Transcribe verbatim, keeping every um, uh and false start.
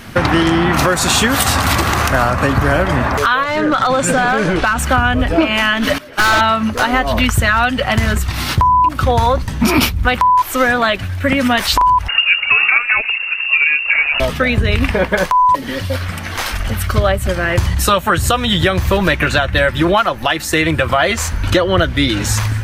The Versus Shoot. Uh, thank you for having me. I'm Alyssa Bascon, and um, I had to do sound, and it was cold. My were like pretty much freezing. It's cool I survived. So for some of you young filmmakers out there, if you want a life-saving device, get one of these.